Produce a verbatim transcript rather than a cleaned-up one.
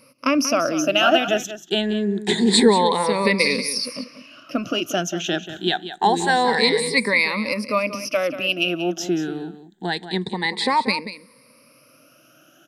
I'm sorry. So now what? They're just in control of so the news. Complete censorship. Yep. Also, Instagram is going to start being able to like implement shopping.